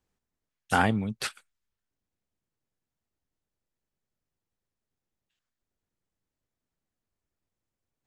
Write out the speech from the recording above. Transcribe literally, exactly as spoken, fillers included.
Ai, muito.